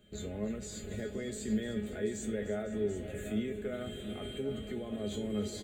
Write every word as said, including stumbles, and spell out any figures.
Amazonas, em reconhecimento a esse legado que fica, a tudo que o Amazonas